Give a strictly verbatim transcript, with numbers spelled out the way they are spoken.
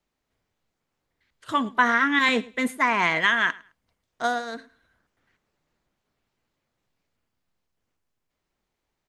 ของป้าไงเป็นแสนอ่ะเออ